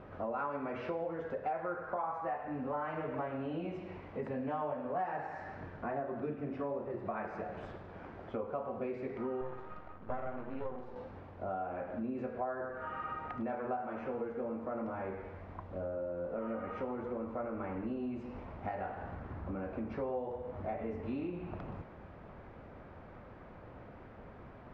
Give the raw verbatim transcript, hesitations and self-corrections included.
Allowing my shoulders to ever cross that line of my knees is a no unless I have a good control of his biceps. So a couple basic rules: butt on the heels, uh, knees apart, never let my shoulders go in front of my, uh, or no, my shoulders go in front of my knees, head up. I'm going to control at his gi.